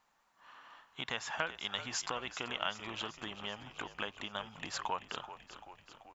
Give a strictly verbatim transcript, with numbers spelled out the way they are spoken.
It has held in a historically unusual premium to platinum this quarter.